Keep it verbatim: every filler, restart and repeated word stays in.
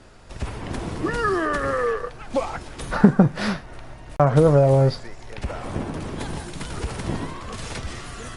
Fuck! Oh, whoever that was.